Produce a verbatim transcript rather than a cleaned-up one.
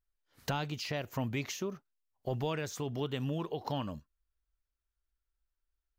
Tagit Sher från Bixur och Borgar Slobode Mur och honom.